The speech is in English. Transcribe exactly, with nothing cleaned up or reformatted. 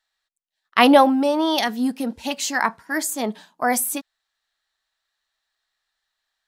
I know many of you can picture a person or a situation